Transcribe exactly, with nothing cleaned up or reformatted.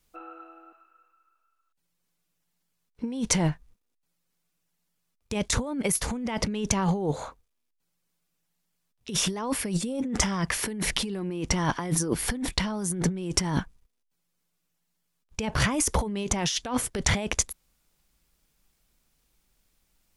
Miete. Der Turm ist hundert Meter hoch. Ich laufe jeden Tag fünf Kilometer, also fünftausend Meter. Der Preis pro Meter Stoff beträgt